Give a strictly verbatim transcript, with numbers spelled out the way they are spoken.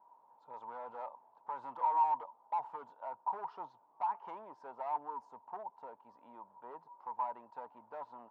So as we heard, uh, President Hollande offered uh, cautious backing. He says, I will support Turkey's E U bid, providing Turkey doesn't